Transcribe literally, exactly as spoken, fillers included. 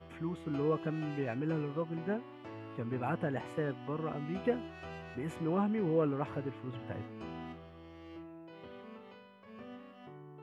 فلوسه اللي هو كان بيعملها للراجل ده كان بيبعتها لحساب بره امريكا باسم وهمي، وهو اللي راح خد الفلوس بتاعتها.